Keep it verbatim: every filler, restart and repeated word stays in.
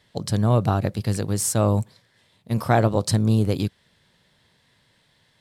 to know about it because it was so incredible to me that you